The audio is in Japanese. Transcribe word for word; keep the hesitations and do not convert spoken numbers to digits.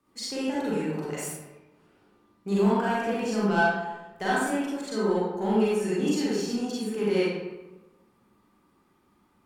していたということです。日本海テレビジョンは男性局長を今月にじゅうしちにち付で